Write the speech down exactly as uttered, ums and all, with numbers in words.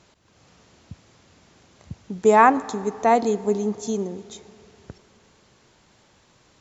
бианки виталий валентинович